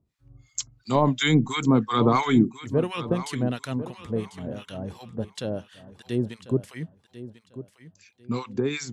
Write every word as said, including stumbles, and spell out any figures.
No, I'm doing good, my brother. How are you? Good, very well, thank you, man. I can't complain, my guy. I hope that uh, the day's been good for you. The day's been good for you. No, days